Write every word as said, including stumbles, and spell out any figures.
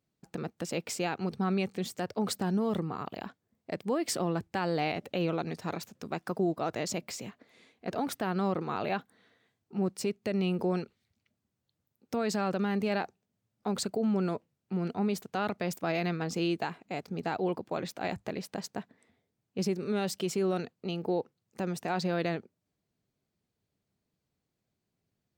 välttämättä seksiä, mutta mä oon miettinyt sitä, että onko tämä normaalia. Että voiko olla tälleen, että ei olla nyt harrastettu vaikka kuukauteen seksiä. Että onko tämä normaalia, mutta sitten niin kuin toisaalta mä en tiedä, onko se kummunut mun omista tarpeista vai enemmän siitä, että mitä ulkopuolista ajattelisi tästä. Ja sitten myöskin silloin niin kuin tämmöisten asioiden